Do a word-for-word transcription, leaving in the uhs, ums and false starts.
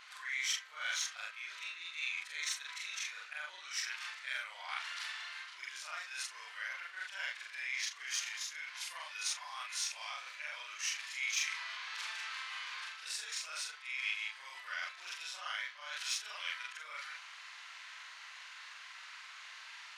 Request a new D V D, Taste the Teaching of Evolution, head-on. We designed this program to protect today's Christian students from this onslaught of evolution teaching. The six-lesson D V D program was designed by distilling the two hundred